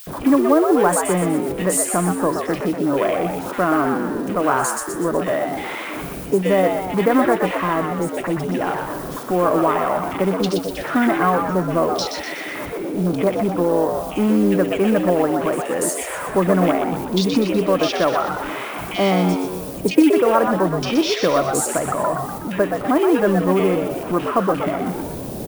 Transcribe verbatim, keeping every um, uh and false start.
You know, one lesson that some folks are taking away from the last little bit is that the Democrats have had this idea for a while that if we just turn out the vote, you know, get people in the in the polling places, we're going to win. We just need people to show up. And it seems like a lot of people did show up this cycle, but plenty of them voted Republican.